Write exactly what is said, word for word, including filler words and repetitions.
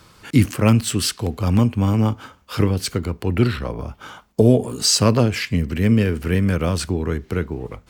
I francuskog amandmana Hrvatska ga podržava. O sadašnje vrijeme je vrijeme razgovora i pregovora.